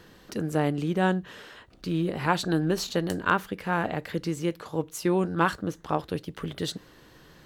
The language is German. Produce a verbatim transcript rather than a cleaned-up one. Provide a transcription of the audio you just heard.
In seinen Liedern die herrschenden Missstände in Afrika, er kritisiert Korruption, Machtmissbrauch durch die politischen